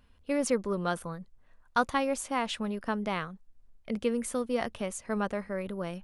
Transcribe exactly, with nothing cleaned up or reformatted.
Here is your blue muslin. I'll tie your sash when you come down." And giving Sylvia a kiss, her mother hurried away.